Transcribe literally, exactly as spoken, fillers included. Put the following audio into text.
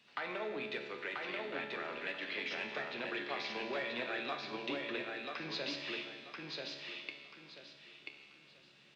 I know we differ greatly in background and education, in fact, in every possible way, and yet I love you deeply, Princess, Princess, Princess.